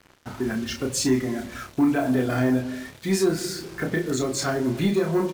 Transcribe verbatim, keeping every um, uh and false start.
Ich bin ein Spaziergänger, Hunde an der Leine. Dieses Kapitel soll zeigen, wie der Hund